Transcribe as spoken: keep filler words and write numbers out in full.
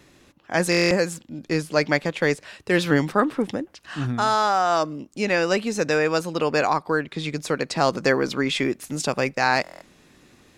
as it has, is like my catchphrase, there's room for improvement. Mm-hmm. Um, you know, like you said, though, it was a little bit awkward because you could sort of tell that there was reshoots and stuff like that.